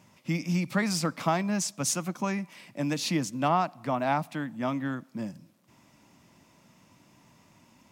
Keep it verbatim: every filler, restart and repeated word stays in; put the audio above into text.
He, he praises her kindness specifically and that she has not gone after younger men.